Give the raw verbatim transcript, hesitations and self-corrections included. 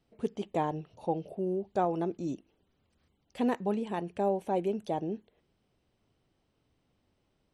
พฤติการของครูเก่านําอีกคณะบริหารเก่าฝ่ายเวียงจันทน์